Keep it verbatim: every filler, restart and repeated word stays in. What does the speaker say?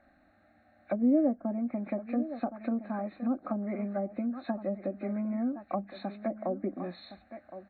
A video recording can capture subtle ties not conveyed in writing, such as the demeanor of the suspect or witness.